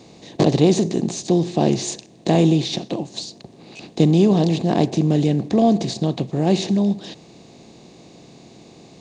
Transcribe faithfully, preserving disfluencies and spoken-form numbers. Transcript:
but residents still face daily shutoffs. The new one hundred eighty million plant is not operational